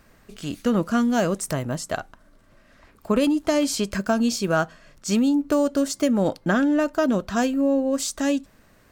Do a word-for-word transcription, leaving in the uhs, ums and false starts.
との考えを伝えました。これに対し高木氏は、自民党としても何らかの対応をしたい